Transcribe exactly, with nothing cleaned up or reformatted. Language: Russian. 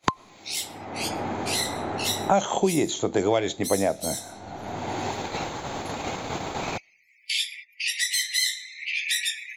Охуеть, что ты говоришь непонятно.